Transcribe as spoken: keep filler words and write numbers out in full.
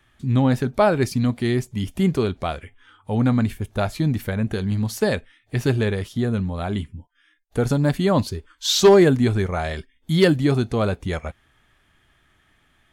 no es el Padre, sino que es distinto del Padre, o una manifestación diferente del mismo ser. Esa es la herejía del modalismo. Tercer Nefi once. Soy el Dios de Israel, y el Dios de toda la tierra.